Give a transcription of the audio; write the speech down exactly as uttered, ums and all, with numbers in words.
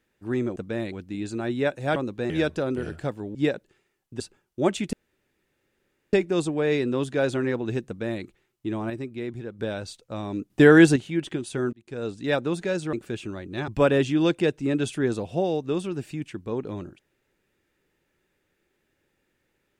agreement with the bank with these, and I yet have on the bank yeah, yet to undercover yeah. yet. This once you t- take those away and those guys aren't able to hit the bank, you know, and I think Gabe hit it best. Um, there is a huge concern because, yeah, those guys are fishing right now. But as you look at the industry as a whole, those are the future boat owners.